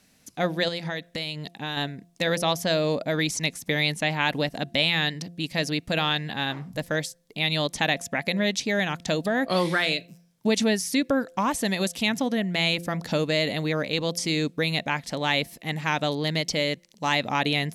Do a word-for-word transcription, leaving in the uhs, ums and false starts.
a really hard thing. Um, there was also a recent experience I had with a band because we put on um, the first annual TEDx Breckenridge here in October. Oh, right. Which was super awesome. It was canceled in May from COVID, and we were able to bring it back to life and have a limited live audience